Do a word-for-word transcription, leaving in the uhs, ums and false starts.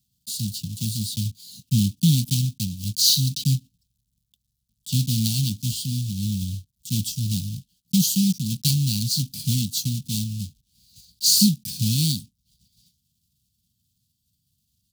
事情，就是说你闭关本来七天，结果哪里不舒服呢就出来了。不舒服当然是可以出关了，是可以